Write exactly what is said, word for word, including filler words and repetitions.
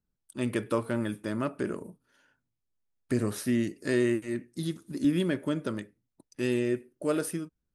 en que tocan el tema, pero, pero sí. Eh, y, y dime, cuéntame, eh, ¿cuál ha sido